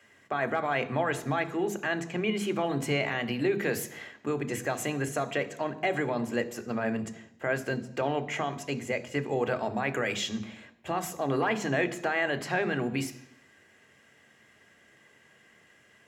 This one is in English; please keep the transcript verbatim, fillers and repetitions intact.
by Rabbi Maurice Michaels and community volunteer Andy Lucas. We'll be discussing the subject on everyone's lips at the moment, President Donald Trump's executive order on migration. Plus, on a lighter note, Diana Toman will be